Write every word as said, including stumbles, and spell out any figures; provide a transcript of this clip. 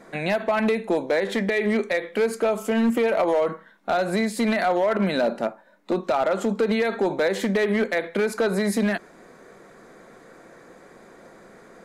अनन्या पांडे को best debut actress का film fair award जी सिने award मिला था, तो तारा सुतारिया को बेस्ट डेब्यू एक्ट्रेस का जी सिने